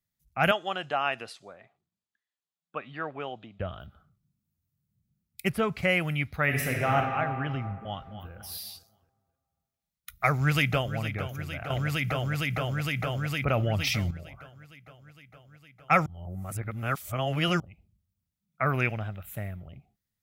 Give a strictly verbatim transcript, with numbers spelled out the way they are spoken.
I don't want to die this way, but your will be done. It's okay when you pray to say, God, I really want this. I really don't want to go through that. I really don't, really don't, really don't, really, but I want you more. I really want to have a family.